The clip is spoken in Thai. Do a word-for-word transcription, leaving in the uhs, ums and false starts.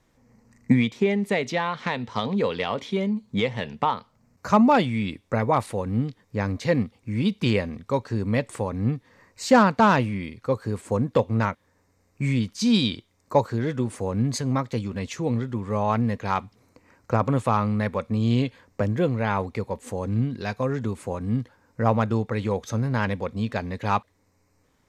雨天在家和朋友聊天也很棒คำว่า雨แปลว่าฝนอย่างเช่น雨点ก็คือเม็ดฝน下大雨ก็คือฝนตกหนัก雨季ก็คือฤดูฝนซึ่งมักจะอยู่ในช่วงฤดูร้อนนะครับกลับมาฟังในบทนี้เป็นเรื่องราวเกี่ยวกับฝนและก็ฤดูฝนเรามาดูประโยคสนทนาในบทนี้กันนะครับ